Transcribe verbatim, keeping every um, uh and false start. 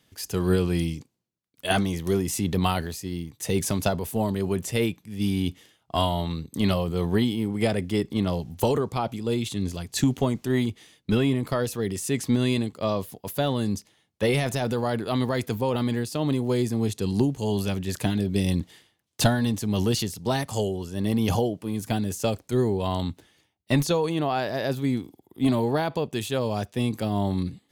to really, I mean, really see democracy take some type of form. It would take the, um, you know, the re, we got to get, you know, voter populations like two point three million incarcerated, six million uh, felons. They have to have the right, I mean, right to vote. I mean, there's so many ways in which the loopholes have just kind of been turned into malicious black holes, and any hope is kind of sucked through. Um, and so, you know, I, as we, you know, wrap up the show, I think, um,